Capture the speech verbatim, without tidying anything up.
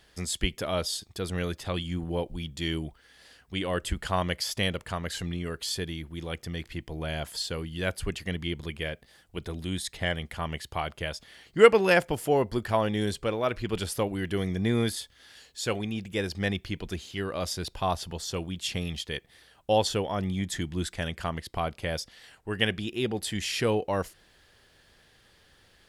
doesn't speak to us. It doesn't really tell you what we do. We are two comics, stand-up comics from New York City. We like to make people laugh. So that's what you're going to be able to get with the Loose Cannon Comics podcast. You were able to laugh before with Blue Collar News, but a lot of people just thought we were doing the news. So we need to get as many people to hear us as possible. So we changed it. Also on YouTube, Loose Cannon Comics podcast, we're going to be able to show our